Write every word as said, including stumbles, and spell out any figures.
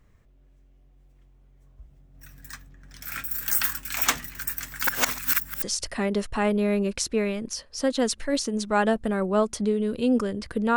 This kind of pioneering experience, such as persons brought up in our well-to-do New England, could not